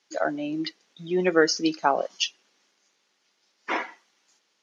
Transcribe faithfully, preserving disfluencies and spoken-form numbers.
are named University College.